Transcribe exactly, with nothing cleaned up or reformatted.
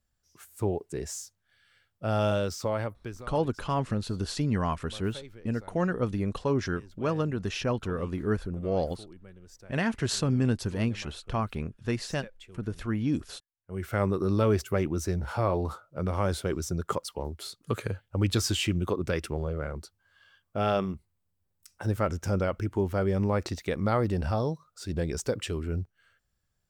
thought this. Uh, so I have called a conference of the senior officers in a corner of the enclosure well under the shelter of the earthen walls, and after some minutes of anxious talking, they sent for the three youths. And we found that the lowest rate was in Hull and the highest rate was in the Cotswolds. Okay. And we just assumed we got the data all the way around. Um, and in fact, it turned out people were very unlikely to get married in Hull, so you don't get stepchildren.